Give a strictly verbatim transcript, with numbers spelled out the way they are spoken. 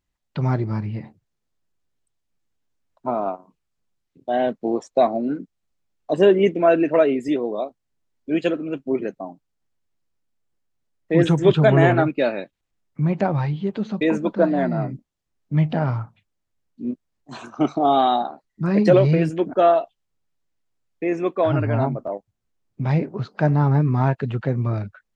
तुम्हारी बारी है. हाँ, मैं पूछता हूँ. अच्छा, ये तुम्हारे लिए थोड़ा इजी होगा, क्योंकि चलो तुमसे पूछ लेता हूँ. पूछो फेसबुक पूछो, का बोलो नया बोलो. नाम क्या है? मेटा भाई, ये तो सबको फेसबुक पता का नया है. नाम. मेटा. हाँ. भाई चलो, ये फेसबुक इतना. का फेसबुक का हाँ ओनर का हाँ. नाम बताओ. भाई उसका नाम है मार्क जुकरबर्ग.